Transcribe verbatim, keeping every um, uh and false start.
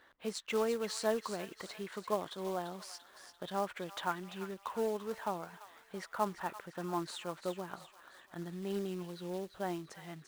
His joy was so great that he forgot all else, but after a time he recalled with horror his compact with the monster of the well, and the meaning was all plain to him.